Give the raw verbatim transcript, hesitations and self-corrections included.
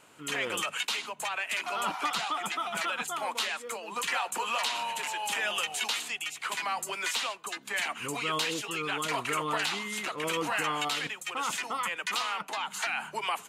Tangler, kick up out of angle up the balcony. Now let his punk ass go. Look out below. It's a tale of two cities come out when the sun go down. We officially not fucking around. Stuck in the ground, fitted with a suit and a pine box with my